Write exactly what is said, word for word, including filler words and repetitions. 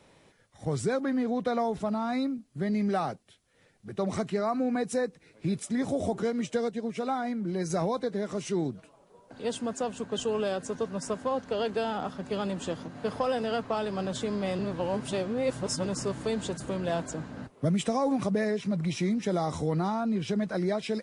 חוזר במהירות על האופניים ונמלט. בתום חקירה מאומצת הצליחו חוקרי משטרת ירושלים לזהות את החשוד. יש מצב שהוא קשור להצתות נוספות, כרגע החקירה נמשכת. ככל הנראה פעל עם אנשים מברום שמפסו נוספים שצפויים להצה. במשטרה ובמכבי האש מדגישים שלאחרונה נרשמת עלייה של